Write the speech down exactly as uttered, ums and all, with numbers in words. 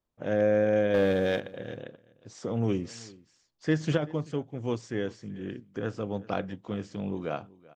é, é, São Luís. Não sei se isso já aconteceu com você, assim, de ter essa vontade de conhecer um lugar.